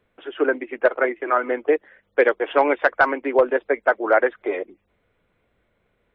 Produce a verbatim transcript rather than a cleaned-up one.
se suelen visitar tradicionalmente, pero que son exactamente igual de espectaculares que